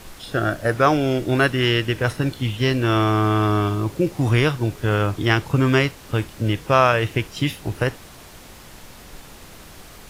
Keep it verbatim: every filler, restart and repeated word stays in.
Eh ben, on, on a des, des personnes qui viennent euh, concourir, donc euh, il y a un chronomètre qui n'est pas effectif en fait.